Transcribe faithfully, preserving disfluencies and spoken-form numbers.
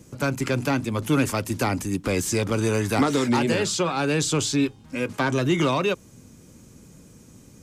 tanti cantanti, ma tu ne hai fatti tanti di pezzi, eh, per dire la verità. Madonnina. Adesso, adesso si eh, parla di Gloria.